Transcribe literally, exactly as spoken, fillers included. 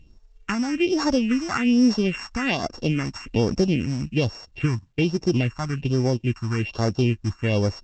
And I really had a really unusual start in my sport, didn't I? Yes, true. Basically, my father didn't want me to race cars. He used to say I was